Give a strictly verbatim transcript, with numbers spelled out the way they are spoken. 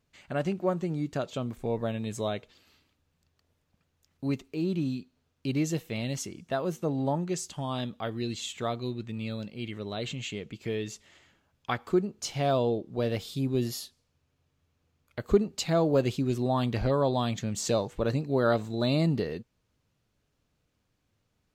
And I think one thing you touched on before, Brennan, is like, with Edie, it is a fantasy. That was the longest time I really struggled with the Neil and Edie relationship, because I couldn't tell whether he was... I couldn't tell whether he was lying to her or lying to himself. But I think where I've landed